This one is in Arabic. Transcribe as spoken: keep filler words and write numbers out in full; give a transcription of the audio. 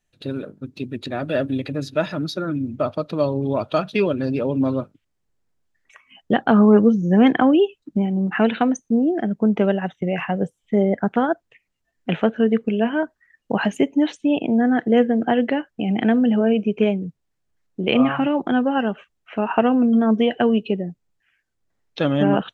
بتل- كنت بتلعبي قبل كده سباحة مثلا بقى فترة وقطعتي ولا دي أول مرة؟ لا هو بص زمان قوي، يعني من حوالي خمس سنين انا كنت بلعب سباحة، بس قطعت الفترة دي كلها. وحسيت نفسي ان انا لازم ارجع يعني انمي الهواية دي تاني، لاني اه، حرام انا بعرف، فحرام ان انا اضيع قوي كده. تمام.